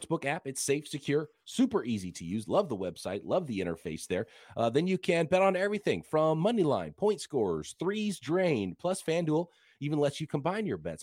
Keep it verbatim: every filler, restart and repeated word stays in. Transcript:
Sportsbook app. It's safe, secure, super easy to use. Love the website. Love the interface there. Uh, then you can bet on everything from money line, point scorers, threes drained, plus FanDuel even lets you combine your bets